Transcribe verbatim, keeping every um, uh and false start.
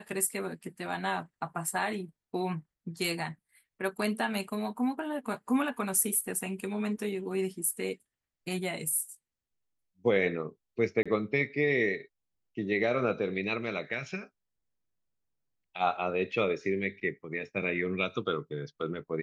crees que, que te van a, a pasar y ¡pum! Llegan. Pero cuéntame, ¿cómo, cómo, la, cómo la conociste? O sea, ¿en qué momento llegó y dijiste, ella es? Bueno, pues te conté que, que llegaron a terminarme a la casa, a, a, de hecho a decirme que podía estar ahí un rato, pero que después me podía